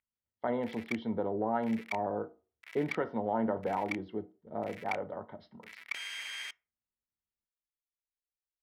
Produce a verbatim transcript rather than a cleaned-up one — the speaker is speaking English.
financial institution that aligned our interests and aligned our values with uh, that of our customers.